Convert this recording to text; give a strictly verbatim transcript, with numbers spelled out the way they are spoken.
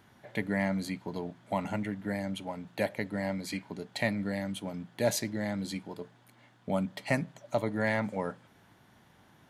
hectogram is equal to one hundred grams, one decagram is equal to ten grams, one decigram is equal to one tenth of a gram, or